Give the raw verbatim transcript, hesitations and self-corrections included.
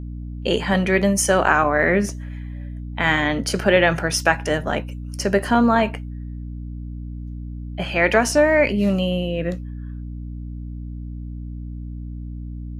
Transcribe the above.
eight hundred and so hours. And to put it in perspective, like to become like a hairdresser, you need